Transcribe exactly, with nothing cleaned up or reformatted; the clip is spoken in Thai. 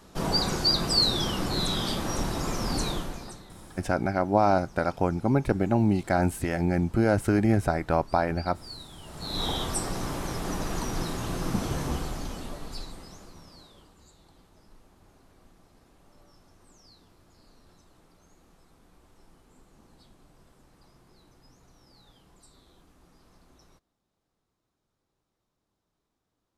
ชัดนะครับว่าแต่ละคนก็ไม่จำเป็นต้องมีการเสียเงินเพื่อซื้อนิตยสารต่อไปนะครับ